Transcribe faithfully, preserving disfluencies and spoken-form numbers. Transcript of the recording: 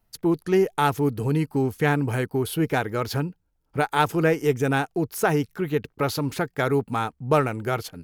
राजपुतले आफू धोनीको फ्यान भएको स्वीकार गर्छन् र आफूलाई एकजना उत्साही क्रिकेट प्रशंसकका रूपमा वर्णन गर्छन्।